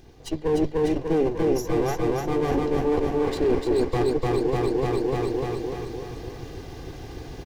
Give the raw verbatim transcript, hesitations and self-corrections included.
Kigali Kigali sawa sawa